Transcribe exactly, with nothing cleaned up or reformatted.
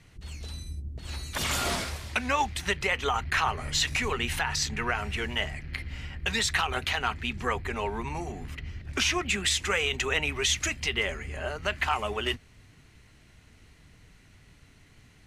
Note the deadlock collar securely fastened around your neck. This collar cannot be broken or removed. Should you stray into any restricted area, the collar will...